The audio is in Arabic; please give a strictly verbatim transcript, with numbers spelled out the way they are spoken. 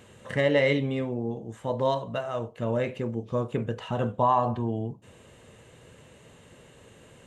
خيال علمي و- وفضاء بقى وكواكب وكواكب بتحارب بعض و...